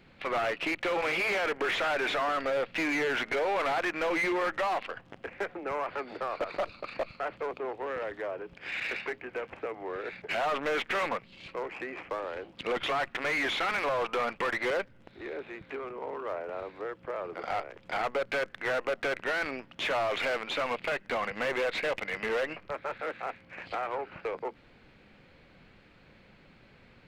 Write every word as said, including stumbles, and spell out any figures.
Like he told me he had a bursitis arm a few years ago, and I didn't know you were a golfer. No, I'm not. I don't know where I got it. I picked it up somewhere. How's Miss Truman? Oh, she's fine. Looks like to me your son-in-law's doing pretty good. Yes, he's doing all right. I'm very proud of him. I, I bet that I bet that grandchild's having some effect on him. Maybe that's helping him, you reckon? I hope so.